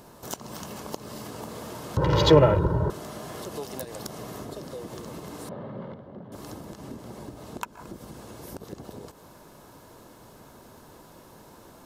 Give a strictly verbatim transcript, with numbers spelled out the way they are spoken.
貴重な。ちょっと大きなりました。ちょっと大きい。